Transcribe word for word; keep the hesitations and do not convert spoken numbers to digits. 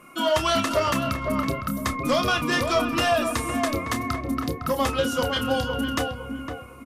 You are welcome. Come and take your place. Come and bless your people.